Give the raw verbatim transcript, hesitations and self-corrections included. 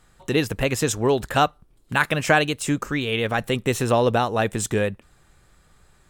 It is the Pegasus World Cup. Not going to try to get too creative. I think this is all about life is good.